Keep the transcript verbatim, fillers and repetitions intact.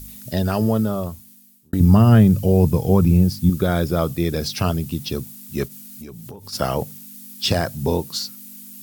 And I want to remind all the audience, you guys out there that's trying to get your, your, your books out, chapbooks,